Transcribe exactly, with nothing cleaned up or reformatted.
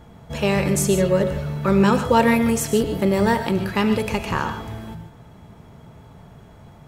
pear and cedarwood, or mouth-wateringly sweet vanilla and creme de cacao.